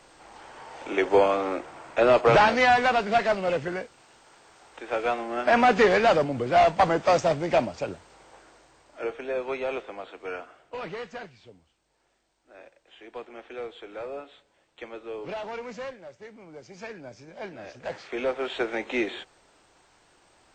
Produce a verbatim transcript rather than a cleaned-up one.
Λοιπόν, ένα πράγμα... Δανία, Ελλάδα, τι θα κάνουμε ρε φίλε? Τι θα κάνουμε? Ε, μα τι, Ελλάδα μου πες, πάμε τώρα στα εθνικά μας, έλα. Ρε φίλε, εγώ για άλλο θέμα σε πέρα. Όχι, έτσι άρχισες όμως. Ναι, σου είπα ότι είμαι φίλος της Ελλάδας και με το... Βρε αγόρι μου, είσαι Έλληνας, τι μου λες, είσαι Έλληνας, είσαι Έλληνας, εντάξει. Φίλος της Εθνικής.